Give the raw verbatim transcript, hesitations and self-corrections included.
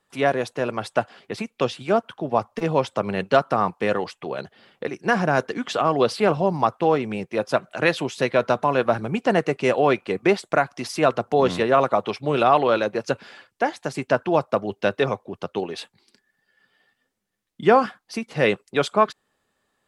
järjestelmästä ja sitten olisi jatkuva tehostaminen dataan perustuen. Eli nähdään, että yksi alue, siellä homma toimii, tiedätkö, resursseja käytetään paljon vähemmän, mitä ne tekee oikein, best practice sieltä pois mm. ja jalkautus muille alueille, ja tiedätkö, tästä sitä tuottavuutta ja tehokkuutta tulisi. Ja sitten hei, jos kaksi